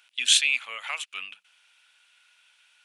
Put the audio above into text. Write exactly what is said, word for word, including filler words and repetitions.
You see, her husband...